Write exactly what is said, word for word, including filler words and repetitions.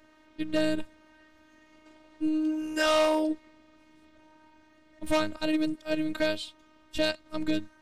You're dead. No. I'm fine. I didn't even. I didn't even crash. Chat. I'm good.